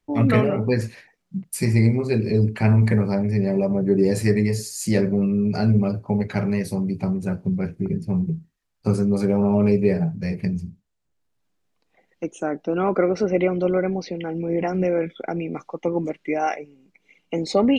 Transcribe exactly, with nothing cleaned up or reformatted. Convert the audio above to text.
Aunque No, no, no. pues si seguimos el, el canon que nos han enseñado la mayoría de series, si algún animal come carne de zombie, también se va a convertir en zombie. Entonces no sería una buena idea de defensa. Exacto, no, creo que eso sería un dolor emocional muy grande ver a mi mascota convertida en, en zombie